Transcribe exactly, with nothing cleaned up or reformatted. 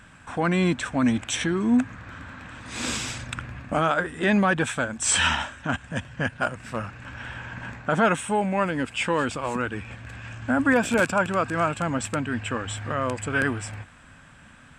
twenty twenty-two. Uh, in my defense, I've, uh, I've had a full morning of chores already. Remember yesterday I talked about the amount of time I spent doing chores? Well, today was